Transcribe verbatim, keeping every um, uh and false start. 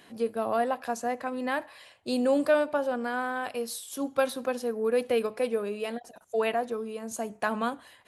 Llegaba de la casa de caminar y nunca me pasó nada, es súper, súper seguro y te digo que yo vivía en las afueras, yo vivía en Saitama,